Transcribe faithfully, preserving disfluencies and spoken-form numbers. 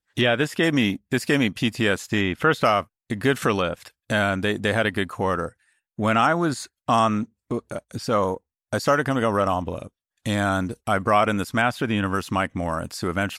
Yeah, this gave me this gave me P T S D. First off, good for Lyft, and they they had a good quarter. When I was on, so I started a company called Red Envelope, and I brought in this master of the universe, Mike Moritz, who eventually